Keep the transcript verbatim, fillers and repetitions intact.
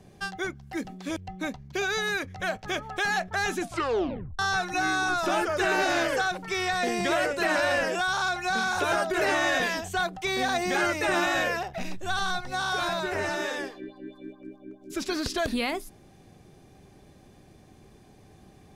राम राम सत्य है सबकी यही गलत है। राम राम सत्य है सबकी यही गलत है। Ram Ram sister sister yes